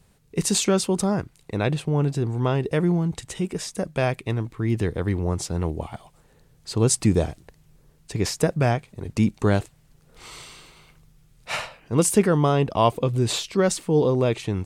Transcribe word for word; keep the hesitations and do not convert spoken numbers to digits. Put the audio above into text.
It's a stressful time, and I just wanted to remind everyone to take a step back and a breather every once in a while. So let's do that. Take a step back and a deep breath. And let's take our mind off of the stressful election